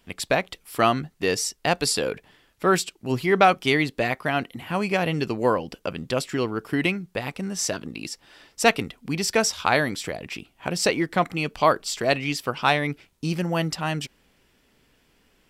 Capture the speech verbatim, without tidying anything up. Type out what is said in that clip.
expect from this episode. First, we'll hear about Gary's background and how he got into the world of industrial recruiting back in the seventies. Second, we discuss hiring strategy, how to set your company apart, strategies for hiring even when times